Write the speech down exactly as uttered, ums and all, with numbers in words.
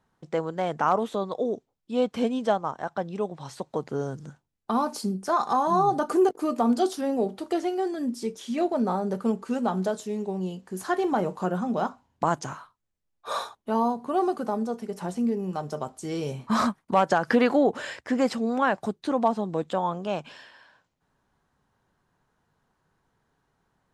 때문에 나로서는 오, 얘 데니잖아. 약간 이러고 봤었거든. 아, 진짜? 아, 음. 나 근데 그 남자 주인공 어떻게 생겼는지 기억은 나는데, 그럼 그 남자 주인공이 그 살인마 역할을 한 거야? 맞아. 야, 그러면 그 남자 되게 잘생긴 남자 맞지? 맞아. 그리고 그게 정말 겉으로 봐선 멀쩡한 게